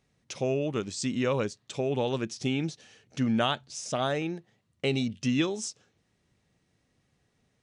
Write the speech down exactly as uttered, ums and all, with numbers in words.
told, or the C E O has told all of its teams, do not sign any deals.